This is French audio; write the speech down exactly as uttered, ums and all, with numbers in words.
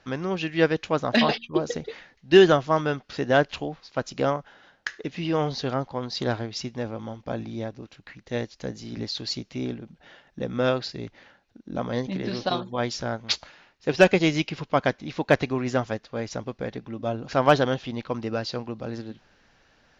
Maintenant, aujourd'hui, avec trois enfants, tu vois, c'est deux enfants même, c'est déjà trop fatigant. Et puis, on se rend compte si la réussite n'est vraiment pas liée à d'autres critères, c'est-à-dire les sociétés, le- les mœurs et la manière que Et les tout autres ça. voient ça. C'est pour ça que j'ai dit qu'il faut pas, cat- il faut catégoriser en fait. Ouais, c'est un peu peut être global. Ça ne va jamais finir comme débat si on globalise.